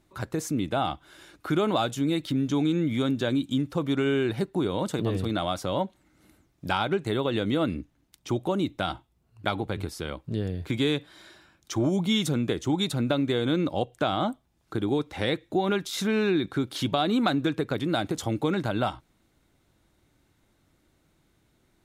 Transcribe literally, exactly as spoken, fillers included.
같았습니다. 그런 와중에 김종인 위원장이 인터뷰를 했고요. 저희 네. 방송에 나와서 나를 데려가려면 조건이 있다라고 밝혔어요. 네. 그게 조기 전대, 조기 전당대회는 없다. 그리고 대권을 치를 그 기반이 만들 때까지는 나한테 정권을 달라.